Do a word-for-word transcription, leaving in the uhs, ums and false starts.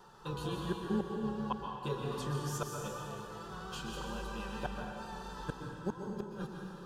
and keep you getting too excited. She's a lesbian guy.